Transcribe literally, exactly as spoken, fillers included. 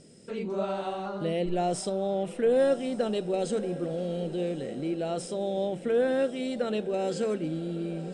Les lilas sont fleuris dans les bois jolis blondes, les lilas sont fleuris dans les bois jolis.